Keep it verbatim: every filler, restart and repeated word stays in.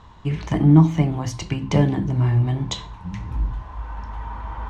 That nothing was to be done at the moment.